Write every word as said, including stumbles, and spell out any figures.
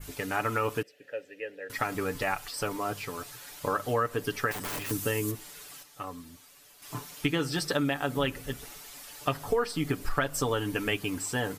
Again, I don't know if it's because, again, they're trying to adapt so much, or or, or if it's a translation thing. Um, because just, ima- like, of course you could pretzel it into making sense,